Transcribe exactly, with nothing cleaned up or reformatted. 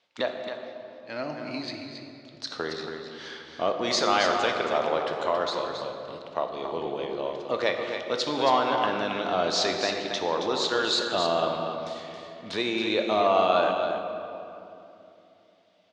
Yeah, yeah. You know, easy, easy. It's crazy. Uh, Lisa and I are thinking about electric cars, though. It's probably a little ways off. Okay, let's move on and then uh, say thank you to our listeners. Um, the uh,